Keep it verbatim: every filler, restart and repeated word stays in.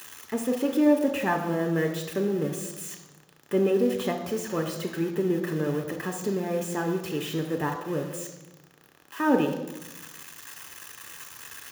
As the figure of the traveler emerged from the mists, the native checked his horse to greet the newcomer with the customary salutation of the backwoods. "Howdy."